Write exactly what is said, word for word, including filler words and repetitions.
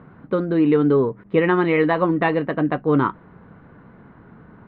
ಮತ್ತೊಂದು ಇಲ್ಲಿ ಒಂದು ಕಿರಣವನ್ನು ಎಳೆದಾಗ ಉಂಟಾಗಿರ್ತಕ್ಕಂಥ ಕೋನ